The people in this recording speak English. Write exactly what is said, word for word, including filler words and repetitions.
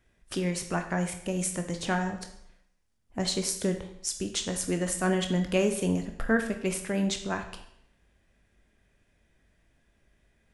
Fierce black eyes gazed at the child, as she stood speechless with astonishment, gazing at a perfectly strange black.